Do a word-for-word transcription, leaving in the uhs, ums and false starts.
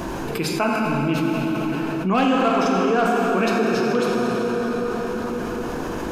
que están en el mismo. No hay otra posibilidad con este presupuesto.